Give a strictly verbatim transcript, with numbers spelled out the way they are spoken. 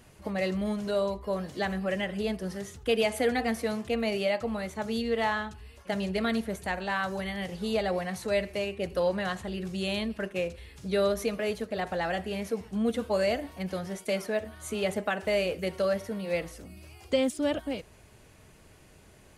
comer el mundo con la mejor energía. Entonces quería hacer una canción que me diera como esa vibra, también de manifestar la buena energía, la buena suerte, que todo me va a salir bien, porque yo siempre he dicho que la palabra tiene su, mucho poder. Entonces Tezuer sí hace parte de, de todo este universo. Tezuer,